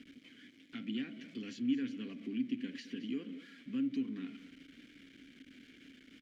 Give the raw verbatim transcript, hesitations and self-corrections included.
Aviat, les mires de la política exterior van tornar